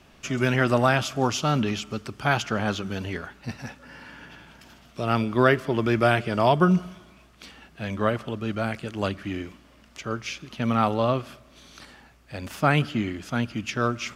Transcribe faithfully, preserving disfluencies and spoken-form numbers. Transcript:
You've been here the last four Sundays, but the pastor hasn't been here. But I'm grateful to be back in Auburn and grateful to be back at Lakeview. Church, Kim and I love. And thank you, thank you, church,